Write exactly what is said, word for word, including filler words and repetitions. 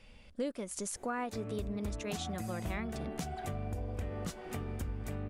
Lucas disquieted the administration of Lord Harrington.